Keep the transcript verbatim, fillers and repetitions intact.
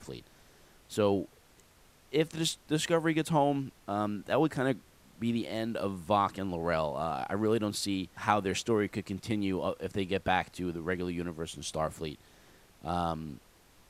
fleet. So if this Discovery gets home, um, that would kind of be the end of Voq and L'Rell. Uh, I really don't see how their story could continue if they get back to the regular universe and Starfleet. Um,